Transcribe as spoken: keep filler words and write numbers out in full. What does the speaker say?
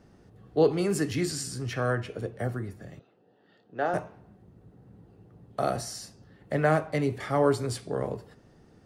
Well, it means that Jesus is in charge of everything, not us and not any powers in this world.